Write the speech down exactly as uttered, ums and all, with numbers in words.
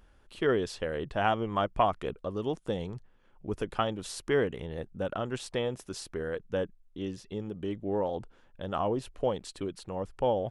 Curious, Harry, to have in my pocket a little thing with a kind of spirit in it that understands the spirit that is in the big world and always points to its North Pole.